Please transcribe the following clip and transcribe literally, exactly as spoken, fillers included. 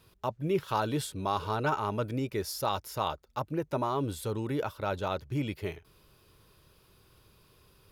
اپنی خالص ماہانہ آمدنی کے ساتھ ساتھ اپنے تمام ضروری اخراجات بھی لکھیں۔